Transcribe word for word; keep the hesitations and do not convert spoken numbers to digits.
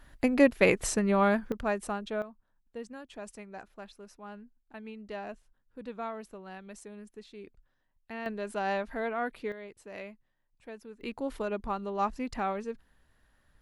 In good faith, Señor, replied Sancho. There's no trusting that fleshless one, I mean death, who devours the lamb as soon as the sheep, and, as I have heard our curate say, treads with equal foot upon the lofty towers of